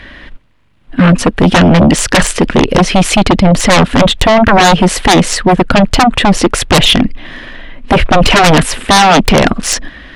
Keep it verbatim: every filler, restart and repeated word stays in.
answered the young man disgustedly as he seated himself and turned away his face with a contemptuous expression. "They've been telling us fairy tales.